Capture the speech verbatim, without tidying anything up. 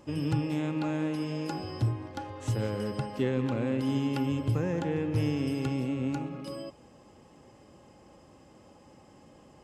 पुण्यमयी सत्यमयी परमे।